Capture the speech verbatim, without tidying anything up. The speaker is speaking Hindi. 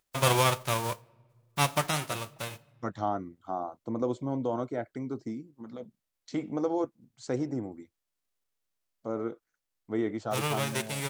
बर्बाद था वो। हाँ पठान था लगता है। पठान, हाँ। तो मतलब उसमें उन दोनों की एक्टिंग तो थी, मतलब ठीक, मतलब वो सही थी मूवी। पर वही है कि शाहरुख जरूर खान भाई ने। देखेंगे